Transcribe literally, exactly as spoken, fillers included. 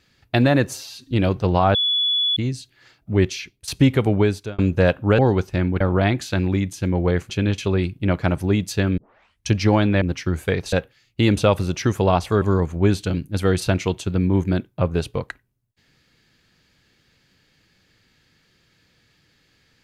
And then it's, you know, the laws, which speak of a wisdom that rests with him with their ranks and leads him away from, which initially, you know, kind of leads him to join them in the true faith. That he himself is a true philosopher of wisdom is very central to the movement of this book.